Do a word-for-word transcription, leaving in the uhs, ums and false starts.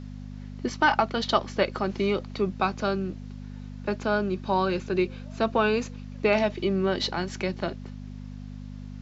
Despite aftershocks that continued to batter, batter Nepal yesterday, Singaporeans there have emerged unscathed.